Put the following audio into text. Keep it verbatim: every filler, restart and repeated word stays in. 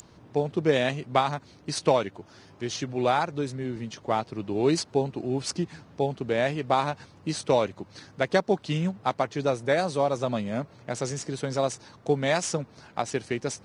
ponto br barra histórico. Vestibular dois mil e vinte e quatro dois ponto u f s c ponto br barra histórico. Daqui a pouquinho, a partir das dez horas da manhã, essas inscrições elas começam a ser feitas